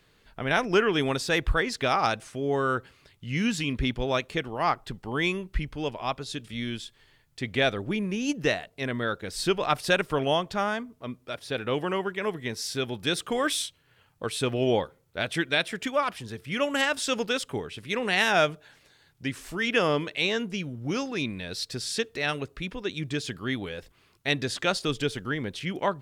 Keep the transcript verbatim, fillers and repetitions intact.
I mean, I literally want to say praise God for using people like Kid Rock to bring people of opposite views together. We need that in America. Civil, I've said it for a long time. Um, I've said it over and over again, over again. Civil discourse or civil war. That's your that's your two options. If you don't have civil discourse, if you don't have the freedom and the willingness to sit down with people that you disagree with and discuss those disagreements, you are